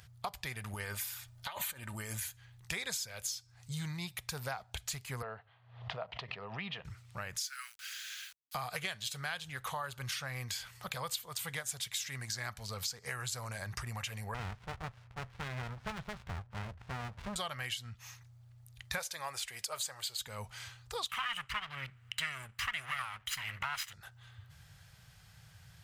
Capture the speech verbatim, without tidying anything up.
updated with, outfitted with data sets unique to that particular to that particular region, right? So uh, again, just imagine your car has been trained. Okay, let's let's forget such extreme examples of, say, Arizona and pretty much anywhere. There's automation testing on the streets of San Francisco. Those cars would probably do pretty well, say, in Boston.